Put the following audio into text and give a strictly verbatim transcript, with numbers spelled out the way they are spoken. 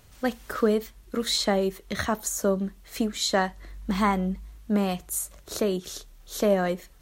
lecwydd, Rwsiaidd, uchafswm, ffiwsia, mhen, mets, lleill, lleoedd.